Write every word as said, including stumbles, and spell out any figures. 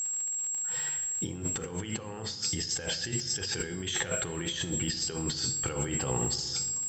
In Providence ist der Sitz des römisch-katholischen Bistums Providence.